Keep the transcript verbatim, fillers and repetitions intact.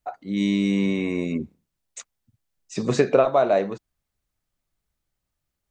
E se você trabalhar e você